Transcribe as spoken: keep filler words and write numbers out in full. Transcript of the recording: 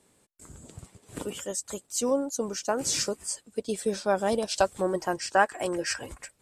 Durch Restriktionen zum Bestandsschutz wird die Fischerei der Stadt momentan stark eingeschränkt.